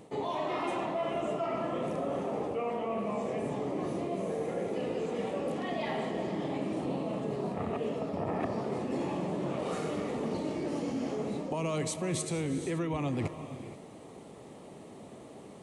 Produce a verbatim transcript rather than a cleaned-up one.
What I express to everyone in the